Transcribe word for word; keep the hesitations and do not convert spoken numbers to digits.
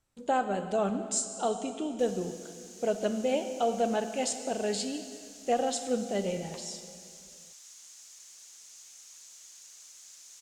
Portava, doncs, el títol de duc, però també el de marquès per regir terres frontereres.